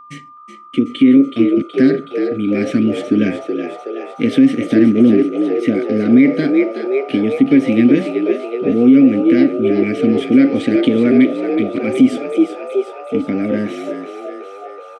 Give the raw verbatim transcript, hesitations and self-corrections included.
yo quiero aumentar mi masa muscular. Eso es estar en volumen. O sea, la meta que yo estoy persiguiendo es, voy a aumentar mi masa muscular. O sea, quiero verme macizo, en palabras